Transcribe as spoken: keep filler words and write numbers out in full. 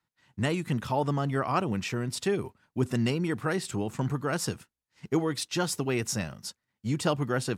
Now you can call them on your auto insurance too with the Name Your Price tool from Progressive. It works just the way it sounds. You tell Progressive